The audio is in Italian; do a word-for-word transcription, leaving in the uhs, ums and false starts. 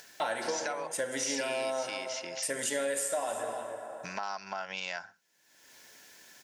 Carico? Stavo... Si avvicina, sì, sì, sì, si avvicina l'estate. Mamma mia.